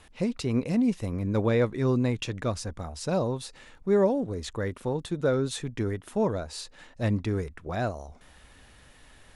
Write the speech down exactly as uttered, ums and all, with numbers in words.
Hating anything in the way of ill-natured gossip ourselves, we're always grateful to those who do it for us, and do it well.